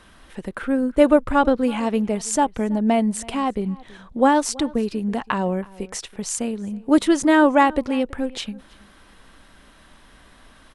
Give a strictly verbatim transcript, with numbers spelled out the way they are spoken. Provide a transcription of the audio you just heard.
For the crew, they were probably having their supper in the men's cabin whilst awaiting the hour fixed for sailing, which was now rapidly approaching.